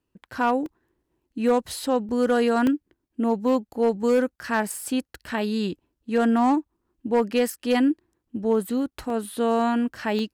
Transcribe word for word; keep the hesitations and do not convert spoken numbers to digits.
खाव यबसबोरयन नबोगबोर खारसित खायि यन बगेसगेन बजु थजन खायि